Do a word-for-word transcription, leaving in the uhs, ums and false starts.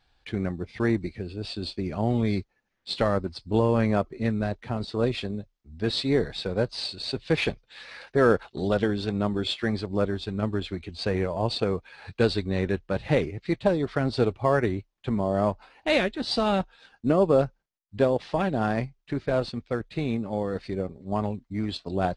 to number three because this is the only star that's blowing up in that constellation this year. So that's sufficient. There are letters and numbers, strings of letters and numbers we could say also designate it. But hey, if you tell your friends at a party tomorrow, hey, I just saw Nova Delphini two thousand thirteen, or if you don't want to use the Latin